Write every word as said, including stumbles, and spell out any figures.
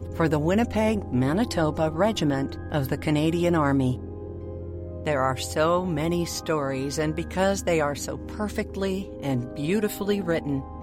for the Winnipeg, Manitoba Regiment of the Canadian Army. There are so many stories, and because they are so perfectly and beautifully written,